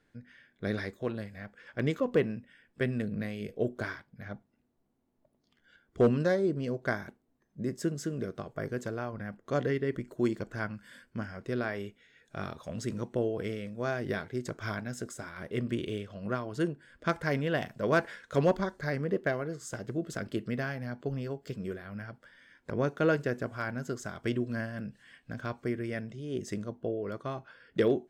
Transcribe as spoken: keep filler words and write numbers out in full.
หลายๆคนเลยนะครับอันนี้ก็เป็นเป็นหนึ่งในโอกาสนะครับผมได้มีโอกาสซึ่งซึ่งเดี๋ยวต่อไปก็จะเล่านะครับก็ได้ได้ไปคุยกับทางมหาวิทยาลัยของสิงคโปร์เองว่าอยากที่จะพานักศึกษา เอ็ม บี เอ ของเราซึ่งภาคไทยนี่แหละแต่ว่าคำว่าภาคไทยไม่ได้แปลว่านักศึกษาจะพูดภาษาอังกฤษไม่ได้นะครับพวกนี้เขาเก่งอยู่แล้วนะครับแต่ว่าก็เลยจะจะพานักศึกษาไปดูงานนะครับไปเรียนที่สิงคโปร์แล้วก็เดี๋ยว